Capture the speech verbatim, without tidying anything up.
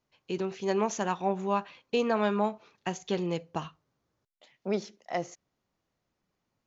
Et donc finalement, ça la renvoie énormément à ce qu'elle n'est pas. Oui, à ce